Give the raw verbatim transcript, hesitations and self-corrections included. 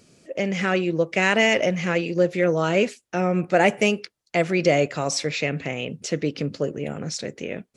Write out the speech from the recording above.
in how you look at it and how you live your life. Um, but I think every day calls for champagne, to be completely honest with you.